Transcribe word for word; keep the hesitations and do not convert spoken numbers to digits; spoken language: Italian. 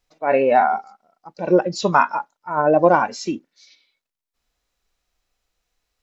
fare a, a parla- insomma, a, a lavorare, sì.